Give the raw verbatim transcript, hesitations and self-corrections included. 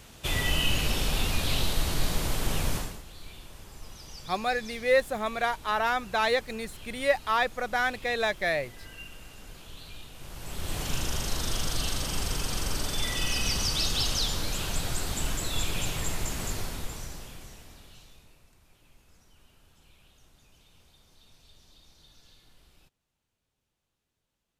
हमर निवेश हमरा आरामदायक निष्क्रिय आय प्रदान कयलक अछि।